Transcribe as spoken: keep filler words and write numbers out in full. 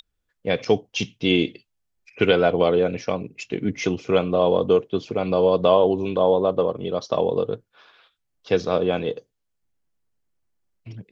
Yani çok ciddi süreler var yani şu an işte üç yıl süren dava, dört yıl süren dava, daha uzun davalar da var, miras davaları. Keza yani